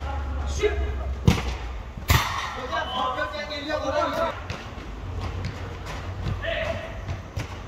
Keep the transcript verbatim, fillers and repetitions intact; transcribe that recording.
Hocam, geliyor.